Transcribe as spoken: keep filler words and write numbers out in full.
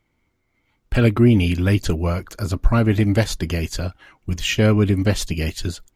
Pellegrini later worked as a private investigator with Sherwood Investigators.